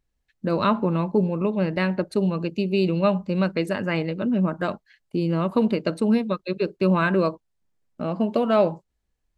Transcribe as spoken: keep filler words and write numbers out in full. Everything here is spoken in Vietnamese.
Đầu óc của nó cùng một lúc là đang tập trung vào cái tivi đúng không, thế mà cái dạ dày lại vẫn phải hoạt động thì nó không thể tập trung hết vào cái việc tiêu hóa được, nó không tốt đâu.